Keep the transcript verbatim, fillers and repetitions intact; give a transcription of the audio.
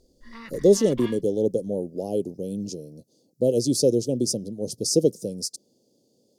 Uh, those are going to be maybe a little bit more wide-ranging. But as you said, there's going to be some more specific things.